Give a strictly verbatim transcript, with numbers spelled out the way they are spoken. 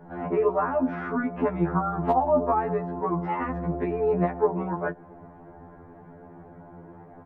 A loud shriek can be heard, followed by this grotesque baby necromorph.